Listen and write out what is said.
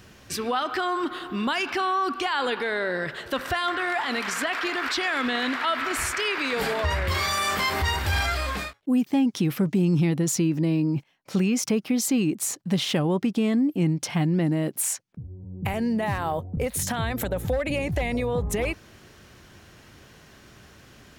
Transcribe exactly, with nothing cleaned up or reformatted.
Welcome, Michael Gallagher, the founder and executive chairman of the Stevie Awards. We thank you for being here this evening. Please take your seats. The show will begin in ten minutes. And now, it's time for the forty-eighth annual Date